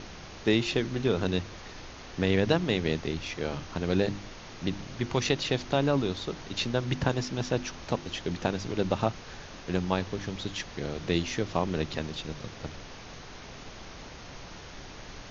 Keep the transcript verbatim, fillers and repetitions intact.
değişebiliyor. Hani meyveden meyveye değişiyor. Hani böyle bir, bir poşet şeftali alıyorsun. İçinden bir tanesi mesela çok tatlı çıkıyor. Bir tanesi böyle daha böyle mayhoşumsu çıkıyor. Değişiyor falan böyle kendi içinde tatlı.